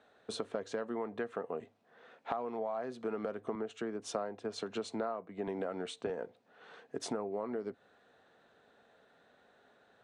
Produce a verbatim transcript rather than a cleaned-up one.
This affects everyone differently. How and why has been a medical mystery that scientists are just now beginning to understand. It's no wonder that